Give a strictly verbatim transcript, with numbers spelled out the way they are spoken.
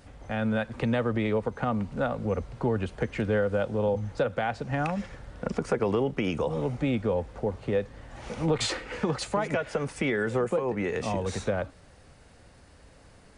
and that can never be overcome. Oh, what a gorgeous picture there of that little, is that a basset hound? That looks like a little beagle. A little beagle, poor kid. It looks, it looks frightening. He's got some fears or but, phobia issues. Oh, look at that.